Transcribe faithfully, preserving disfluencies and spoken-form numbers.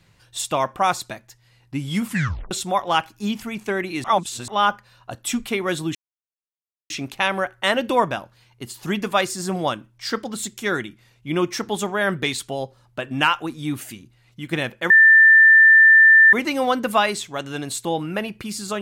Star Prospect. The Eufy Smart Lock E three thirty is a lock, a two K resolution camera, and a doorbell. It's three devices in one. Triple the security. You know triples are rare in baseball, but not with Eufy. You can have everything in one device rather than install many pieces on